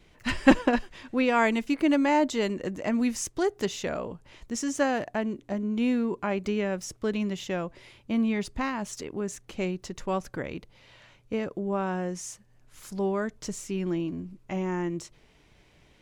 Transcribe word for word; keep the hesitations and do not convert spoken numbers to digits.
We are. And if you can imagine, and we've split the show. This is a, a, a new idea of splitting the show. In years past, it was K to twelfth grade. It was floor to ceiling. And